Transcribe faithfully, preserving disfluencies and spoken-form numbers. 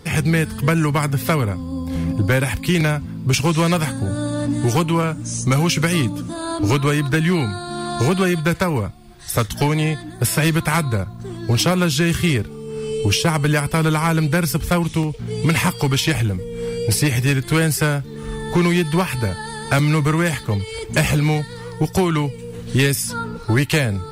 واحد مات قبل وبعد الثورة. البارح بكينا باش غدوة نضحكوا، وغدوة ماهوش بعيد، غدوة يبدأ اليوم، غدوة يبدأ توا. صدقوني الصعيب تعدى وإن شاء الله الجاي خير، والشعب اللي اعطى للعالم درس بثورته من حقه باش يحلم. نصيحتي للتوانسة كونوا يد واحدة، أمنوا برواحكم، احلموا وقولوا يس وي كان.